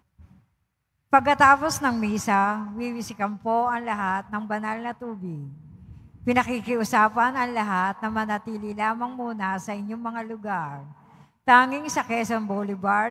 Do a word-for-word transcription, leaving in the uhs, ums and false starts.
Pagkatapos ng misa, wiwisikan po ang lahat ng banal na tubig. Pinakikiusapan ang lahat na manatili lamang muna sa inyong mga lugar. Tanging sa Quezon Boulevard